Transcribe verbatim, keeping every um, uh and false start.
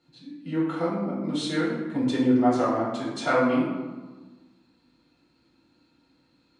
You come, monsieur, continued Mazarin, to tell me